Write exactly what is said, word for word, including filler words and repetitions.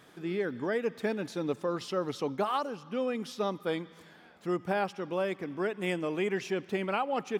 of the year. Great attendance in the first service. So God is doing something through Pastor Blake and Brittany and the leadership team. And I want you